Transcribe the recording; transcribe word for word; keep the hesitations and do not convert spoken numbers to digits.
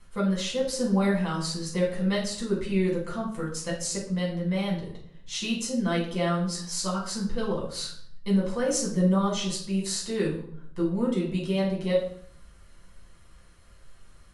From the ships and warehouses there commenced to appear the comforts that sick men demanded, sheets and nightgowns, socks and pillows. In the place of the nauseous beef stew, the wounded began to get